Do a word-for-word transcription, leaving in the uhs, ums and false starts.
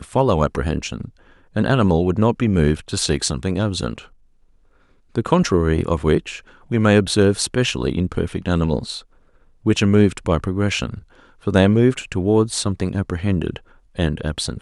follow apprehension, an animal would not be moved to seek something absent. The contrary of which we may observe specially in perfect animals, which are moved by progression, for they are moved towards something apprehended and absent.